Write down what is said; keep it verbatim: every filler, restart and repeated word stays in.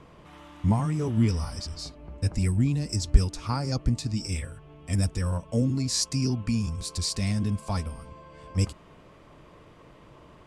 Mario realizes that the arena is built high up into the air and that there are only steel beams to stand and fight on, making